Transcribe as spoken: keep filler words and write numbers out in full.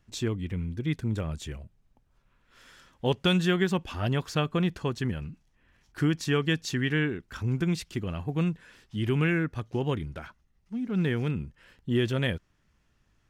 지역 이름들이 등장하지요. 어떤 지역에서 반역 사건이 터지면 그 지역의 지위를 강등시키거나 혹은 이름을 바꾸어 버린다, 뭐 이런 내용은 예전에